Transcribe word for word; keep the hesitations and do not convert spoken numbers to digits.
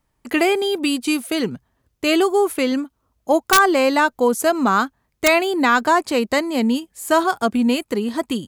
હેગડેની બીજી film Telugu film 'Oka Laila કોસમ'માં તેણી નાગા ચૈતન્યની સહ અભિનેત્રી હતી.